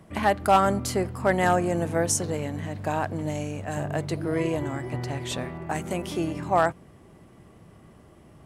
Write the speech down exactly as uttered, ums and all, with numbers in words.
Had gone to Cornell University and had gotten a, a degree in architecture. I think he horrified